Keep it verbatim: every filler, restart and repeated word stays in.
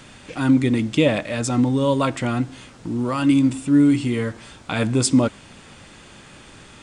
I'm going to get as I'm a little electron running through here. I have this much